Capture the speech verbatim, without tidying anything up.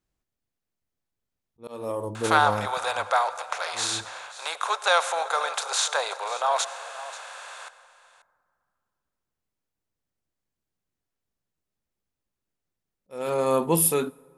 لا لا ربنا family were then about the place, and he could therefore go into the stable and ask. آه بص